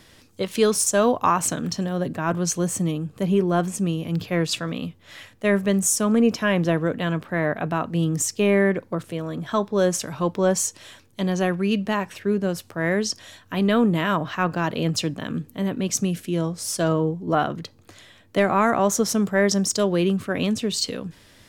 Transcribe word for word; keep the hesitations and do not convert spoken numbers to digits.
It feels so awesome to know that God was listening, that He loves me and cares for me. There have been so many times I wrote down a prayer about being scared or feeling helpless or hopeless, and as I read back through those prayers, I know now how God answered them, and it makes me feel so loved. There are also some prayers I'm still waiting for answers to.